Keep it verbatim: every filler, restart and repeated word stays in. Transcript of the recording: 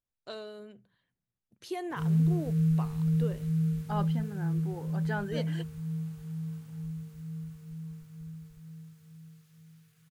嗯，偏南部吧，对哦，偏南部哦，这样子。对，